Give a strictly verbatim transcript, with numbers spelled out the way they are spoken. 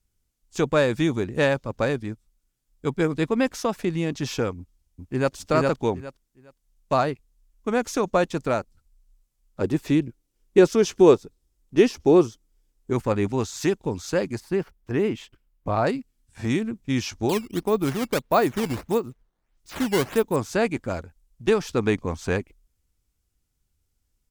Seu pai é vivo? Ele, é, papai é vivo. Eu perguntei, como é que sua filhinha te chama? Ele te trata ele, como? Ele, ele, pai. Como é que seu pai te trata? Ah, de filho. E a sua esposa? De esposo. Eu falei, você consegue ser três? Pai, filho e esposo? E quando junto é pai, filho e esposo? Se você consegue, cara, Deus também consegue.